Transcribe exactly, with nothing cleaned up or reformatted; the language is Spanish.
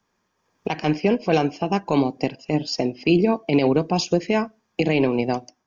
La canción fue lanzada como tercer sencillo en Europa, Suecia y Reino Unido.